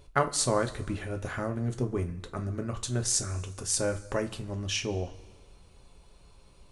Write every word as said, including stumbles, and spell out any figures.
Outside could be heard the howling of the wind and the monotonous sound of the surf breaking on the shore.